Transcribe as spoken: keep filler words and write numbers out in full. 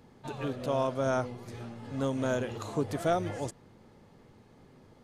utav eh, nummer sjuttiofem och